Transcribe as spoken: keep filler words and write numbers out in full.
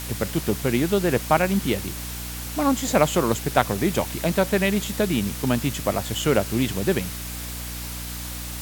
e per tutto il periodo delle Paralimpiadi. Ma non ci sarà solo lo spettacolo dei giochi a intrattenere i cittadini, come anticipa l'assessore a turismo ed eventi